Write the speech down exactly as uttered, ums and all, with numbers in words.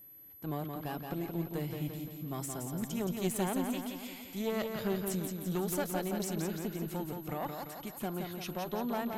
Der Marco Gäpperli und der Hedi Massaoudi. Und diese Sendung, die können Sie hören, wenn immer Sie möchten, in Vollverbracht. Gibt es nämlich schon bald online